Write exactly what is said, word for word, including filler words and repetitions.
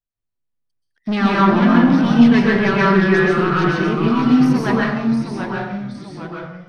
Now, one key trigger tells you to select.